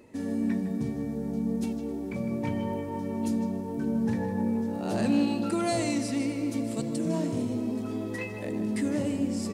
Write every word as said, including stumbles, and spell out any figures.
I'm crazy for trying and crazy